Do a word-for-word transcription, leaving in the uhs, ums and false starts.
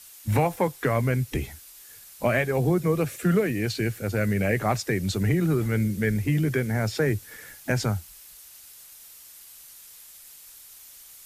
Hvorfor gør man det? Og er det overhovedet noget, der fylder i S F? Altså, jeg mener ikke retsstaten som helhed, men, men hele den her sag. Altså,